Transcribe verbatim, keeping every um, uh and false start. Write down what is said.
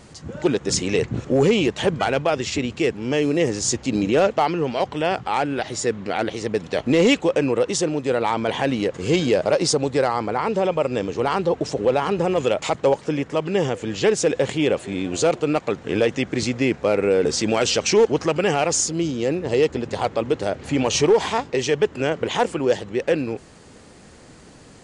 كل التسهيلات، وهي تحب على بعض الشركات ما يناهز الستين مليار تعمل لهم عقله على حساب على الحسابات بتاعهم. ناهيكو انه الرئيسه المديره العامه الحاليه هي رئيسه مديره عامه لا عندها لا برنامج ولا عندها افق ولا عندها نظره. حتى وقت اللي طلبناها في الجلسه الاخيره في وزاره النقل اللي ايتي بريزيدي بار سي معز شخشور وطلبناها رسميا هياكل الاتحاد طلبتها في مشروعها، اجابتنا بالحرف الواحد بانه